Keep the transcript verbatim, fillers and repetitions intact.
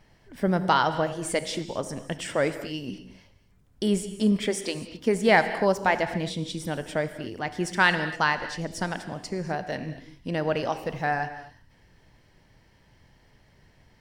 from above where he said she wasn't a trophy is interesting because, yeah, of course, by definition, she's not a trophy. Like, he's trying to imply that she had so much more to her than, you know, what he offered her